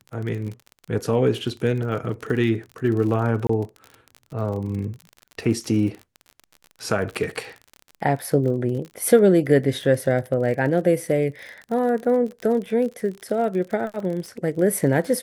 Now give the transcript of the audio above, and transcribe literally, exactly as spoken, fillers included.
I mean, it's always just been a, a pretty pretty reliable, um, tasty sidekick. Absolutely. It's a really good distressor, I feel like. I know they say, oh, don't don't drink to solve your problems. Like, listen, I just